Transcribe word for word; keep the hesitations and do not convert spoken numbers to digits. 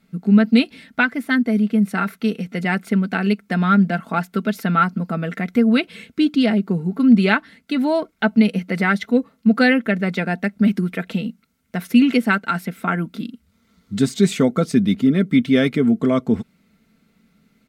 हुकूमत ने पाकिस्तान तहरीक इंसाफ के एहतजाज से मुतालिक तमाम दरख्वास्तों पर समाअत मुकम्मल करते हुए पीटीआई को हुक्म दिया कि वो अपने एहतजाज को मुकर्रर करदा जगह तक महदूद रखें। तफसील के साथ आसिफ फारूकी। जस्टिस शौकत सिद्दीकी ने पीटीआई के वकला को